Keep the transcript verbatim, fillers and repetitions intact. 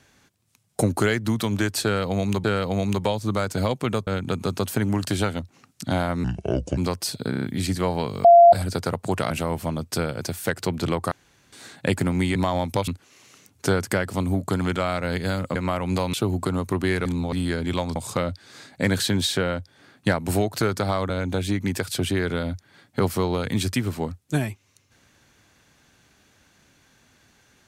concreet doet om, dit, uh, om, om, de, om, om de bal erbij te helpen, dat, uh, dat, dat, dat vind ik moeilijk te zeggen. Um, ook omdat uh, je ziet wel uh, uit de rapporten en zo van het, uh, het effect op de lokale economie mouw aanpassen. Te, te kijken van hoe kunnen we daar, uh, maar om dan zo hoe kunnen we proberen die, uh, die landen nog uh, enigszins uh, ja, bevolkt uh, te houden. Daar zie ik niet echt zozeer uh, heel veel uh, initiatieven voor. Nee.